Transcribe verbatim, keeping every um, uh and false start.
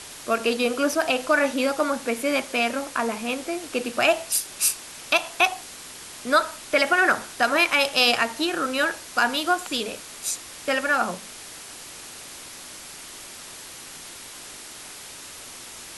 Porque yo incluso he corregido como especie de perro a la gente, que tipo, eh, eh, eh, no, teléfono no, estamos eh, eh, aquí, reunión, amigos, cine, teléfono abajo.